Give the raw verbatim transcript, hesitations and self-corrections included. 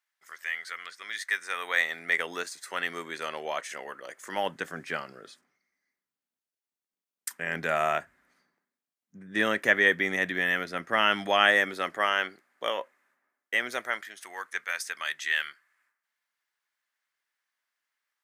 for things. I'm just, let me just get this out of the way and make a list of twenty movies I want to watch in order, like from all different genres. And uh, the only caveat being they had to be on Amazon Prime. Why Amazon Prime? Well, Amazon Prime seems to work the best at my gym.